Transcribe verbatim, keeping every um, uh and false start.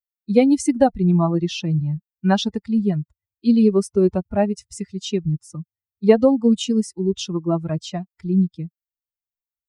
Я не всегда принимала решение, наш это клиент, или его стоит отправить в психлечебницу. Я долго училась у лучшего главврача клиники.